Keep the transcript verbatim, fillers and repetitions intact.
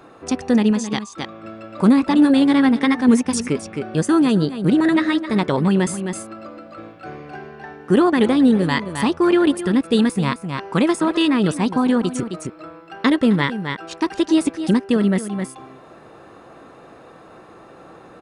着となりました。この辺りの銘柄はなかなか難しく、予想外に売り物が入ったなと思います。グローバルダイニングは最高料率となっていますが、これは想定内の最高料率。アルペンは比較的安く決まっております。